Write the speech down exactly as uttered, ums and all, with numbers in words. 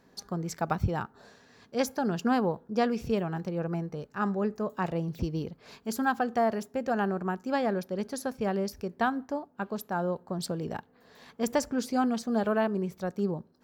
con discapacidad. Esto no es nuevo, ya lo hicieron anteriormente, han vuelto a reincidir. Es una falta de respeto a la normativa y a los derechos sociales que tanto ha costado consolidar. Esta exclusión no es un error administrativo,